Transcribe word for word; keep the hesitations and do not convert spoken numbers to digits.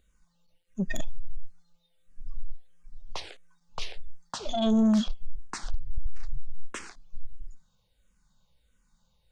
Okay. Um,